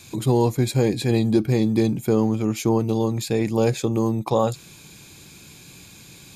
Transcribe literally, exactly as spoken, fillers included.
Box office hits and independent films were shown alongside lesser-known classics.